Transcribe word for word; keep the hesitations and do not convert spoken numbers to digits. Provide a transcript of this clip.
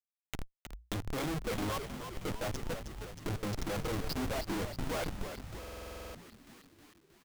El suelo interior de casco se considera reducida y desigual.